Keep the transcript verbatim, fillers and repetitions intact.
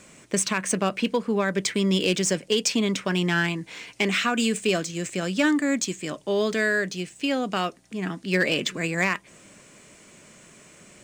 This talks about people who are between the ages of eighteen and twenty-nine. And how do you feel? Do you feel younger? Do you feel older? Do you feel about, you know, your age, where you're at?